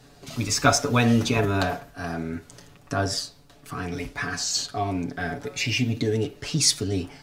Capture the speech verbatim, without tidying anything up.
we discussed that when Gemma um, does finally pass on, uh, that she should be doing it peacefully